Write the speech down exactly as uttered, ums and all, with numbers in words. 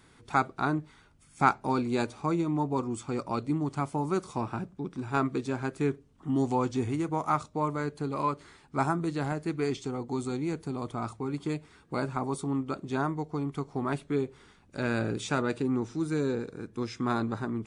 طبعاً فعالیت‌های ما با روزهای عادی متفاوت خواهد بود، هم به جهت مواجهه با اخبار و اطلاعات و هم به جهت به اشتراک گذاری اطلاعات و اخباری که باید حواسمون جمع بکنیم تا کمک به شبکه نفوذ دشمن و همین